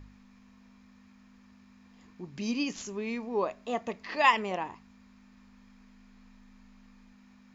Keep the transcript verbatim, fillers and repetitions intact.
убери своего это камера